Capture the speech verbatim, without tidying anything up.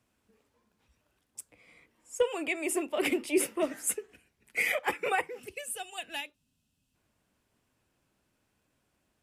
Someone give me some fucking cheese puffs. I might be somewhat like